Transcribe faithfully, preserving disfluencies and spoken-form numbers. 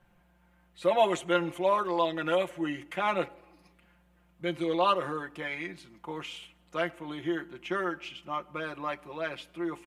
Some of us been in Florida long enough. We kind of been through a lot of hurricanes. And of course, thankfully here at the church, it's not bad like the last three or